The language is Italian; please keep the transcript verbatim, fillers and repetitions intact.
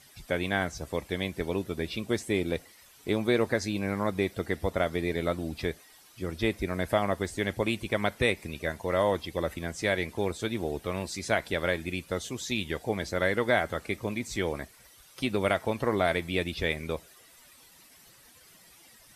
cittadinanza fortemente voluto dai cinque Stelle è un vero casino e non ho detto che potrà vedere la luce. Giorgetti non ne fa una questione politica ma tecnica, ancora oggi con la finanziaria in corso di voto non si sa chi avrà il diritto al sussidio, come sarà erogato, a che condizione, chi dovrà controllare e via dicendo.